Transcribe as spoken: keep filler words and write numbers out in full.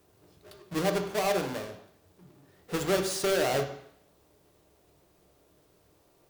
We have a problem there. His wife Sarah